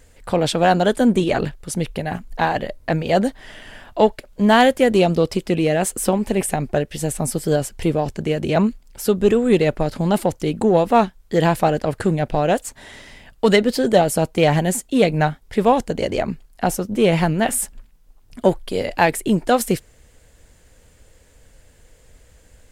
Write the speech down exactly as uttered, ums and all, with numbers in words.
kollar så varenda liten del på smyckena är, är med. Och när ett diadem då tituleras som till exempel prinsessan Sofias privata diadem, så beror ju det på att hon har fått det i gåva, i det här fallet av kungaparet. Och det betyder alltså att det är hennes egna privata diadem. Alltså det är hennes. Och ägs inte av stift